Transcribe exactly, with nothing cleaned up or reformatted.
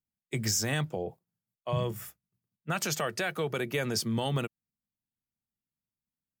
example of not just Art Deco, but again, this moment